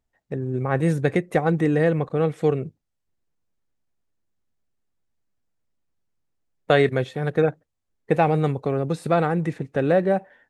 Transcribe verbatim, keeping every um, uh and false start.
المعادير سباكيتي عندي اللي هي المكرونه الفرن. طيب ماشي احنا كده. كده عملنا المكرونه. بص بقى، انا عندي في التلاجة